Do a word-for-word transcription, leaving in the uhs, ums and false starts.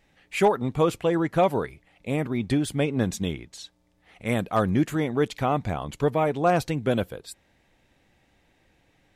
shorten post-play recovery, and reduce maintenance needs. And our nutrient-rich compounds provide lasting benefits.